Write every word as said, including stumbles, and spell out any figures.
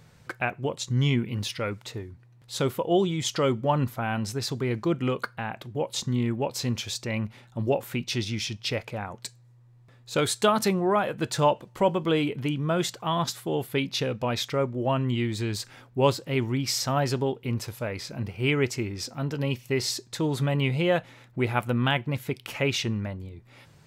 at what's new in Strobe two. So for all you Strobe one fans, this will be a good look at what's new, what's interesting, and what features you should check out. So starting right at the top, probably the most asked for feature by Strobe one users was a resizable interface, and here it is. Underneath this tools menu here, we have the magnification menu.